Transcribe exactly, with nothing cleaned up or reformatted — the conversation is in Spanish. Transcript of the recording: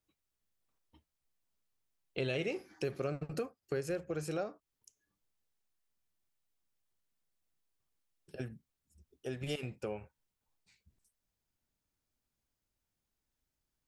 El aire, de pronto, puede ser por ese lado. El, el viento.